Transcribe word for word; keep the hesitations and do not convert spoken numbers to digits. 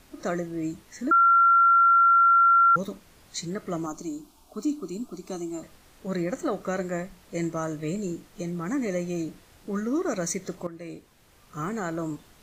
தழுவி சில போதும், சின்ன பிள்ளை மாதிரி குதி குதின்னு குதிக்காதீங்க, ஒரு இடத்துல உட்காருங்க என்பாள் வேணி என் மனநிலையை உள்ளூர ரசித்து கொண்டே. ஆனாலும்